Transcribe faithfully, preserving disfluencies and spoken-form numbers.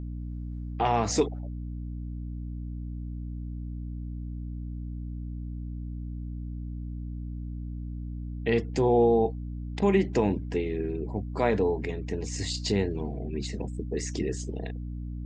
ああ、そう。えっと、トリトンっていう北海道限定の寿司チェーンのお店がすごい好きですね。